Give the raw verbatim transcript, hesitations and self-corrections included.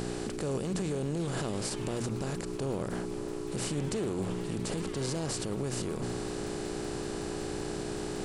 Go into your new house by the back door. If you do, you take disaster with you.